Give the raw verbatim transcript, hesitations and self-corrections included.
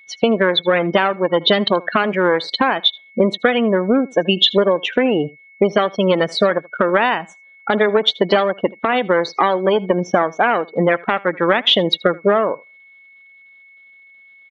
Its fingers were endowed with a gentle conjurer's touch in spreading the roots of each little tree, resulting in a sort of caress under which the delicate fibers all laid themselves out in their proper directions for growth.